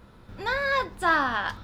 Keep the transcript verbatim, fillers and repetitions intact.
น่าจะ